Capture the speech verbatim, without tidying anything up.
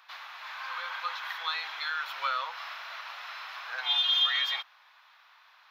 So we have a bunch of flame here as well, and we're using